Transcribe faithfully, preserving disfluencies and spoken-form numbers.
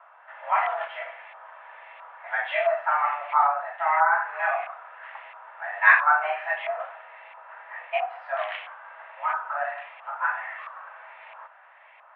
One was a Jew. If a Jew is someone who follows the Torah, no. But is that what makes a Jew? And if so, what good for others?